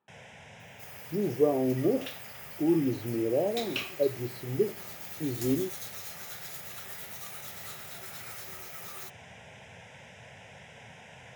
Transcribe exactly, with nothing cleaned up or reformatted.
Yuba U Muḥ ur yezmir ara ad isellek Tiziri.